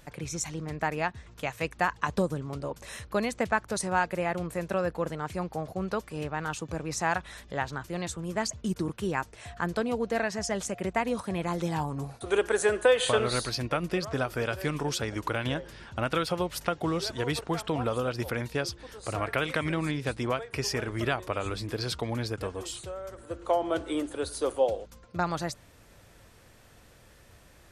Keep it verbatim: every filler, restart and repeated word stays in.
la crisis alimentaria que afecta a todo el mundo. Con este pacto se va a crear un centro de coordinación conjunto que van a supervisar las Naciones Unidas y Turquía. Antonio Guterres es el secretario general de la ONU. Para los representantes de la Federación Rusa y de Ucrania han atravesado obstáculos y habéis puesto a un lado las diferencias para marcar el camino a una iniciativa que servirá para los intereses comunes de todos. Vamos a